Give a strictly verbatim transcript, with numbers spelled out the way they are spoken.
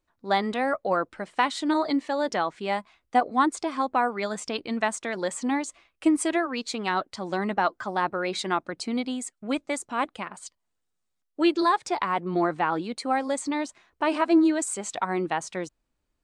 lender, or professional in Philadelphia that wants to help our real estate investor listeners, consider reaching out to learn about collaboration opportunities with this podcast. We'd love to add more value to our listeners by having you assist our investors